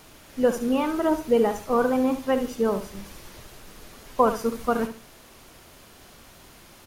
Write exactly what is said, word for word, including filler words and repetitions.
Los miembros de las órdenes religiosas, por sus correspondientes